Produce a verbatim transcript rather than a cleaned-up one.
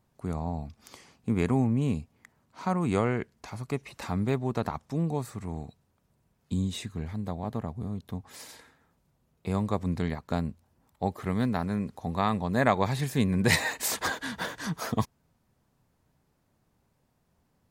고요. 이 외로움이 하루 열다섯 개 피 담배보다 나쁜 것으로 인식을 한다고 하더라고요. 또 애연가 분들 약간 어 그러면 나는 건강한 거네 라고 하실 수 있는데